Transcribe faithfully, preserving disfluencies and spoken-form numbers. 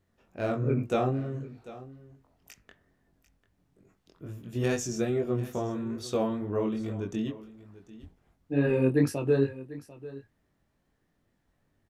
Ähm, dann, wie heißt die Sängerin vom Song Rolling in the Deep? Äh, Dings Adele.